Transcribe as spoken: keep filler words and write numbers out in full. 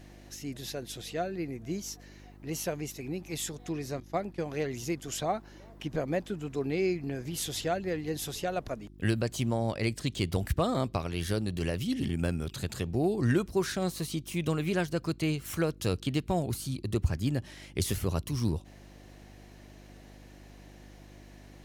Si le centre social, l'Enedis, les services techniques et surtout les enfants qui ont réalisé tout ça, qui permettent de donner une vie sociale et un lien social à Pradines. Le bâtiment électrique est donc peint hein, par les jeunes de la ville, il est même très très beau. Le prochain se situe dans le village d'à côté, Flotte, qui dépend aussi de Pradines et se fera toujours.